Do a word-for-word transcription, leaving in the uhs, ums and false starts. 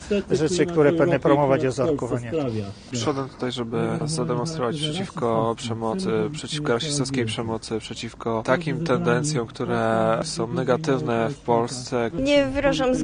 rzeczy, które pewnie promować jazarkowanie. Przyszedłem tutaj, żeby zademonstrować przeciwko przemocy, przeciwko rasistowskiej przemocy, przeciwko takim tendencjom, które są negatywne w Polsce. Nie wyrażam